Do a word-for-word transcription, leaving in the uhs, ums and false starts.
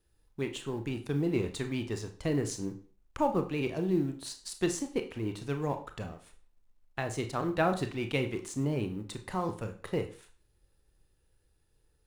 which will be familiar to readers of Tennyson, probably alludes specifically to the rock dove, as it undoubtedly gave its name to Culver Cliff.